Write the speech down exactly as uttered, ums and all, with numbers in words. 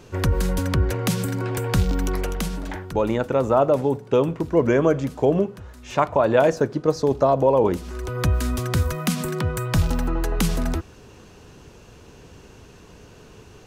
Bolinha atrasada, voltamos pro problema de como chacoalhar isso aqui para soltar a bola oito.